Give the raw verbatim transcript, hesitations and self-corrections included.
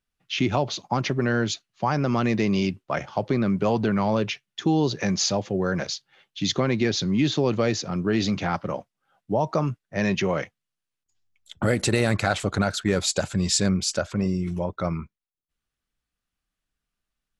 She helps entrepreneurs find the money they need by helping them build their knowledge, tools, and self-awareness. She's going to give some useful advice on raising capital. Welcome and enjoy. All right, today on Cashflow Canucks, we have Stephanie Sims. Stephanie, welcome.